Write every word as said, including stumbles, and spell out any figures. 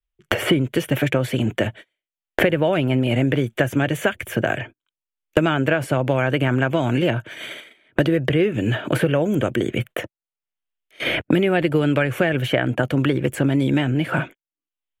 syntes det förstås inte, för det var ingen mer än Brita som hade sagt så där. De andra sa bara det gamla vanliga, men du är brun och så lång du har blivit. Men nu hade Gunborg själv känt att hon blivit som en ny människa.